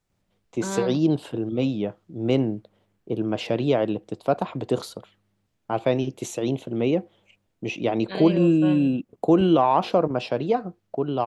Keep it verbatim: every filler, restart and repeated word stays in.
امم. تسعين في المية من المشاريع اللي بتتفتح بتخسر. عارفة يعني ايه تسعين في المية؟ مش يعني ايوه فاهم. كل كل عشر مشاريع، كل